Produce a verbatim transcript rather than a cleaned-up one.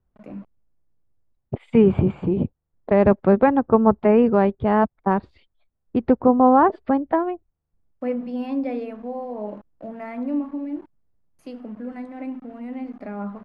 Sí, sí, sí. Pero pues bueno, como te digo, hay que adaptarse. ¿Y tú cómo vas? Cuéntame. Pues bien, ya llevo un año más o menos. Sí, cumplo un año ahora en junio en el trabajo